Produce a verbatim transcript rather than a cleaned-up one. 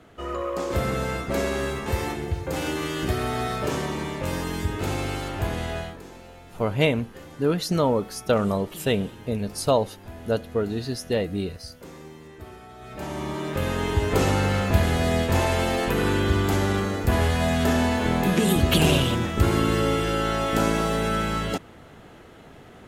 For him, there is no external thing in itself that produces the ideas.